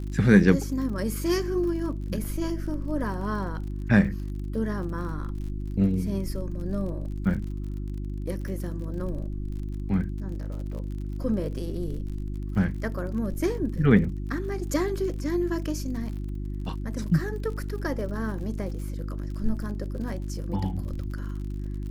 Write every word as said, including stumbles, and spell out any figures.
すいません、じゃあ私ないもん エスエフ もよ エスエフ ホラー、はい、ドラマ、うん、戦争もの、はい、ヤクザもの、はい、なんだろう、あとコメディ、はい、だからもう全部あんまりジャンルジャンル分けしない。あ、まあ、でも監督とかでは見たりするかも。この監督のは一応見とこうとか。